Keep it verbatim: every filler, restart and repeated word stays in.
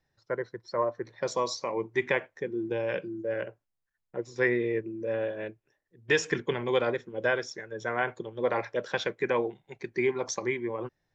اختلفت سواء في الحصص أو الدكك ال- ال- زي ال- الديسك اللي كنا بنقعد عليه في المدارس. يعني زمان كنا بنقعد على حاجات خشب كده، وممكن تجيب لك صليبي ولا